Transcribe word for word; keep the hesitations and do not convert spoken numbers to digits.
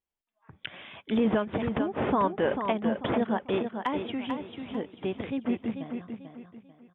Les Anserkous fondent un empire et assujettissent des tribus humaines.